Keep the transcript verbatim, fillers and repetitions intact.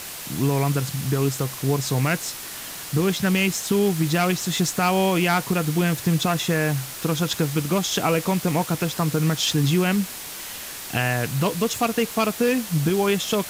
Lowlanders Białystok Warsaw Mets. Byłeś na miejscu, widziałeś co się stało, ja akurat byłem w tym czasie troszeczkę w Bydgoszczy, ale kątem oka też tam ten mecz śledziłem. E, do, do czwartej kwarty było jeszcze ok,